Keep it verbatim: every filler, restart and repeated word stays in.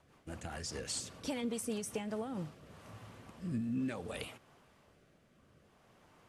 monetize this. Can N B C U stand alone? No way.